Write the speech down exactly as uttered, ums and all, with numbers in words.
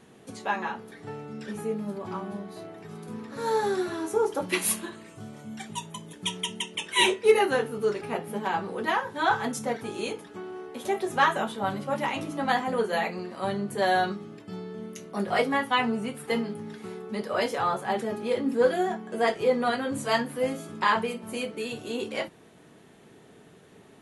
Ich bin schwanger. Ich sehe nur so aus. Ah, so ist doch besser. Jeder sollte so eine Katze haben, oder? Ha? Anstatt Diät. Ich glaube, das war's auch schon. Ich wollte eigentlich nur mal Hallo sagen und, äh, und euch mal fragen, wie sieht's denn mit euch aus? Altert ihr in Würde? Seid ihr neunundzwanzig, A, B, C, D, E, F?